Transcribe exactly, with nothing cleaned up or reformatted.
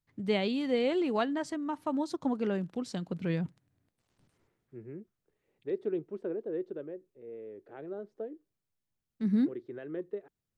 de ahí de él igual nacen más famosos, como que lo impulsan, encuentro yo. Uh-huh. De hecho, lo impulsa Greta. De hecho, también eh, Gangnam Style, uh-huh. originalmente